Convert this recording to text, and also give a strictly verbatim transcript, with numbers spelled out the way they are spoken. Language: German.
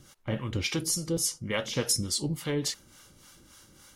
Ein unterstützendes, wertschätzendes Umfeld